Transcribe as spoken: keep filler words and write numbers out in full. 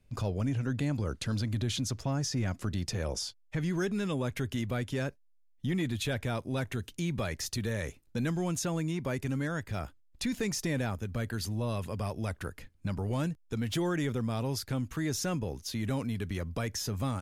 Call one eight hundred gambler. Terms and conditions apply. See app for details. Have you ridden an electric e-bike yet? You need to check out Lectric E-Bikes today, the number one selling e-bike in America. Two things stand out that bikers love about Lectric. Number one, the majority of their models come pre-assembled, so you don't need to be a bike savant